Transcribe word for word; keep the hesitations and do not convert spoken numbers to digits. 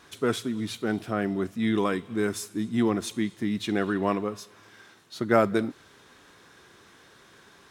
Especially we spend time with you like this, that you want to speak to each and every one of us. So God, then